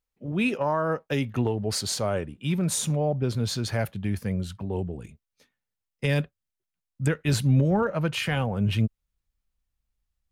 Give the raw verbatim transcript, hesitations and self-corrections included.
we are a global society. Even small businesses have to do things globally. And there is more of a challenge in